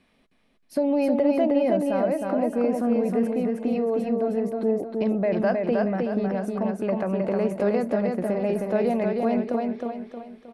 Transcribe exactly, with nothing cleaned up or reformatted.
Son muy entretenidos, ¿sabes? Como que son muy descriptivos, entonces tú en verdad te imaginas completamente la historia, te metes en la historia, en el cuento.